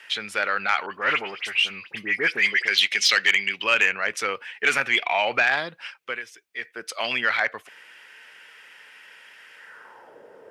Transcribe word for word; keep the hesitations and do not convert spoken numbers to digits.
that are not regrettable attrition can be a good thing because you can start getting new blood in, right? So it doesn't have to be all bad, but it's if it's only your high performance